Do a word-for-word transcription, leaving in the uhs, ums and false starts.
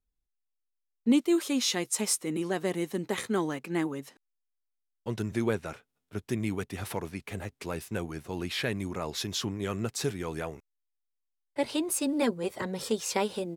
Nid yw lleisiau testun i leferydd yn dechnoleg newydd. Ond yn ddiweddar, rydyn ni wedi hyfforddi cenhedlaeth newydd o leisiau niwral sy'n swnio'n naturiol iawn. Yr hyn sy'n newydd am y lleisiau hyn